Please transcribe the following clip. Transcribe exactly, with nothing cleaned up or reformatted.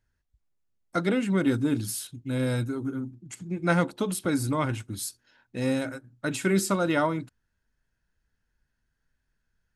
A grande maioria deles, né, eu- eu- tipo, na real, que todos os países nórdicos, é, a diferença salarial